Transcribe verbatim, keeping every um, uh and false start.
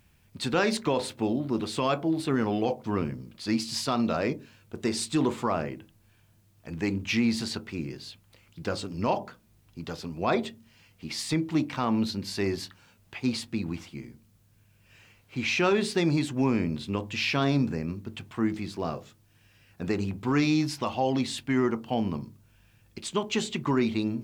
In today's Gospel, the disciples are in a locked room. It's Easter Sunday, but they're still afraid. And then Jesus appears. He doesn't knock, he doesn't wait, he simply comes and says, "Peace be with you." He shows them his wounds, not to shame them, but to prove his love. And then he breathes the Holy Spirit upon them. It's not just a greeting,